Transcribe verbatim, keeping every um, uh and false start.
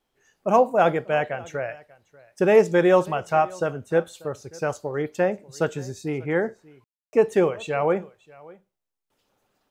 but hopefully I'll get back on track. Today's video is my top seven tips for a successful reef tank, such as you see here. Get to it, shall we?